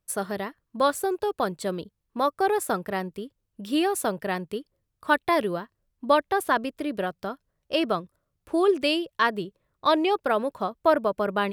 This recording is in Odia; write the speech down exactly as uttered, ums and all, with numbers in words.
ଦଶହରା, ବସନ୍ତ ପଞ୍ଚମୀ, ମକର ସଂକ୍ରାନ୍ତି, ଘିଅ ସଂକ୍ରାନ୍ତି, ଖଟାରୁଆ, ବଟସାବିତ୍ରୀ ବ୍ରତ ଏବଂ ଫୁଲ୍ ଦେଇ ଆଦି ଅନ୍ୟ ପ୍ରମୁଖ ପର୍ବପର୍ବାଣୀ ।